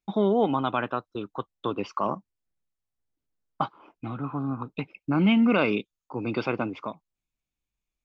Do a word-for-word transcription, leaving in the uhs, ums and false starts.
方を学ばれたっていうことですか？あ、なるほど、なるほど。え、何年ぐらいこう勉強されたんですか？